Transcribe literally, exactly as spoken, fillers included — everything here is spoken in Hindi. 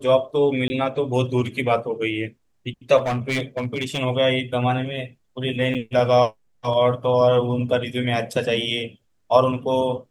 जॉब तो मिलना तो बहुत दूर की बात हो गई है। इतना कंपटीशन हो गया इस जमाने में, पूरी लाइन लगाओ और तो और उनका रिज्यूमे अच्छा चाहिए और उनको